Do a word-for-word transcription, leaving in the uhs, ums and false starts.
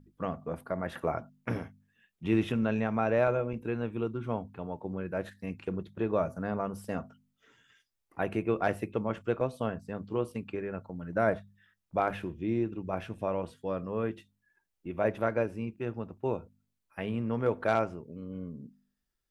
Pronto, vai ficar mais claro. Dirigindo na linha amarela, eu entrei na Vila do João, que é uma comunidade que tem aqui, que é muito perigosa, né? Lá no centro. Aí, que que eu, aí você tem que tomar as precauções. Você entrou sem querer na comunidade, baixa o vidro, baixa o farol se for à noite, e vai devagarzinho e pergunta, pô, aí no meu caso, um,